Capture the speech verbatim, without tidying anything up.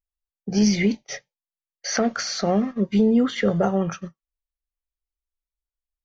dix-huit, cinq cents Vignoux-sur-Barangeon